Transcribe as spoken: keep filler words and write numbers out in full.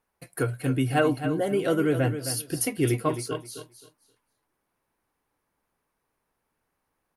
can be held in many other events, particularly concerts.